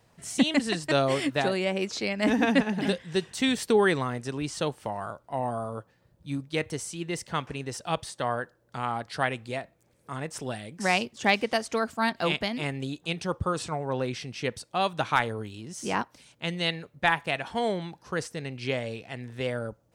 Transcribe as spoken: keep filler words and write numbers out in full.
It seems as though that Julia hates Shannon. the, the two storylines, at least so far, are you get to see this company, this upstart, uh, try to get on its legs. Right. Try to get that storefront open. And, and the interpersonal relationships of the hirees. Yeah. And then back at home, Kristen and Jay and their